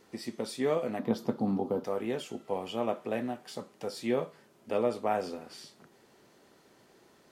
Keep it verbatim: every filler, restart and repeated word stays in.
La participació en aquesta convocatòria suposa la plena acceptació de les bases.